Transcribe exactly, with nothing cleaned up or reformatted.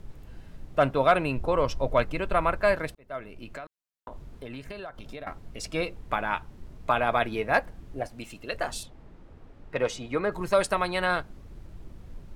Tanto Garmin, Coros o cualquier otra marca es respetable y cada uno elige la que quiera. Es que para, para variedad, las bicicletas. Pero si yo me he cruzado esta mañana